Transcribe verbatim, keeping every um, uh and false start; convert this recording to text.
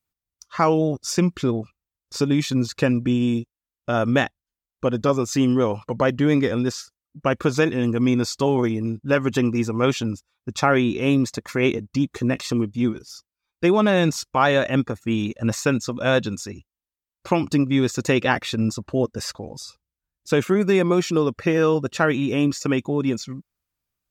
how simple solutions can be uh, met, but it doesn't seem real. But by doing it in this, by presenting Amina's story and leveraging these emotions, the charity aims to create a deep connection with viewers. They want to inspire empathy and a sense of urgency, prompting viewers to take action and support this cause. So through the emotional appeal, the charity aims to make audience